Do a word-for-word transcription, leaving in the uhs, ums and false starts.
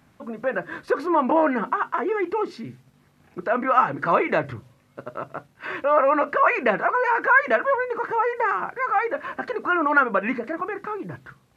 kunipenda. Sio kusema mbona. Ah ah, hiyo haitoshi. Utaambiwa ah, ni kawaida tu. Unaona kawaida. Anakuambia kawaida. Mimi niko kawaida. Niko kawaida. Lakini kweli unaona amebadilika. Anakuambia kawaida tu.